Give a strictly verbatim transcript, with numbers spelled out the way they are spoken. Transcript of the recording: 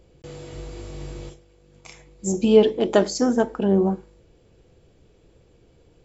сбер это все закрыла